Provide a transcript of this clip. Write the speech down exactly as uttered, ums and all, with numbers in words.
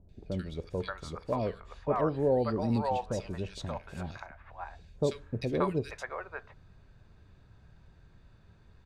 in terms of the focus of the flower, but overall the image itself is just kind of flat. So if I go to this